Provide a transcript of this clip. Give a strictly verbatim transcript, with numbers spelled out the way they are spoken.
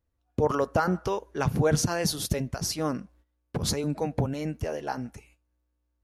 Por lo tanto, la fuerza de sustentación posee un componente adelante.